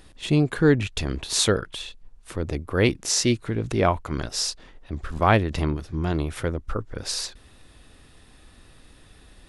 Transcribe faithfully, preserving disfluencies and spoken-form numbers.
She encouraged him to search for the great secret of the alchemists and provided him with money for the purpose.